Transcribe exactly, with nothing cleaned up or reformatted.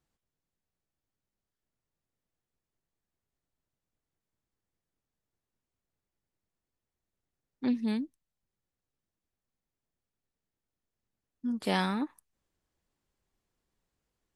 Ujú. Ya.